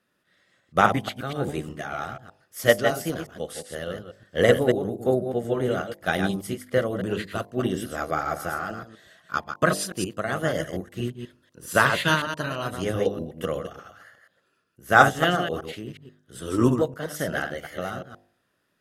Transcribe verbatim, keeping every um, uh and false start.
Babička ho vyndala, sedla si na postel, levou rukou povolila tkanici, kterou byl šapulíř zavázán, a prsty pravé ruky zašátrala v jeho útrobách. Zavřela oči, zhluboka se nadechla